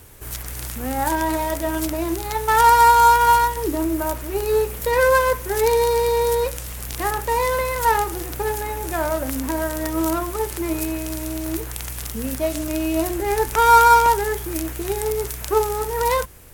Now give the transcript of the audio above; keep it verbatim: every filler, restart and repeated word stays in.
Well, I hadn't been in London but weeks or three, and I fell in love with a pretty little girl and her in love with me. She take me in her parlor, she kissed, pulled me